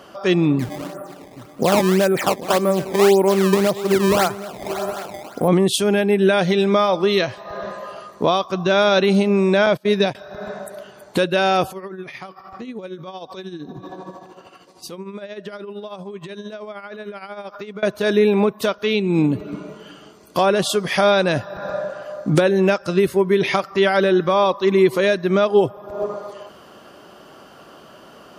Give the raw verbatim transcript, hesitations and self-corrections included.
وأن الحق منصور بنصر الله. ومن سنن الله الماضية وأقداره النافذة تدافع الحق والباطل، ثم يجعل الله جل وعلا العاقبة للمتقين. قال سبحانه: بل نقذف بالحق على الباطل فيدمغه